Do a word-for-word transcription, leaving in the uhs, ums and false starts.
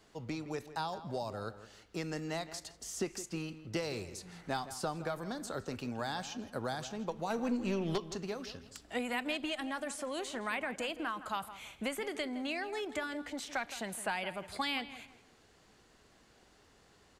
will be without water in the next sixty days. Now, some governments are thinking ration, uh, rationing, but why wouldn't you look to the oceans? That may be another solution, right? Our Dave Malkoff visited the nearly done construction site of a plant